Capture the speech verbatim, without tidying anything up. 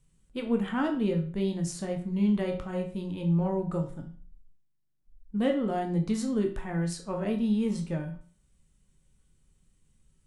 It would hardly have been a safe noonday plaything in moral Gotham, let alone the dissolute Paris of eighty years ago.